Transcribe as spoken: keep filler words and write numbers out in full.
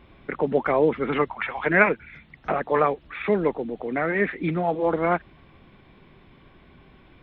ser convocado dos veces al Consejo General. Ada Colau solo convocó una vez y no aborda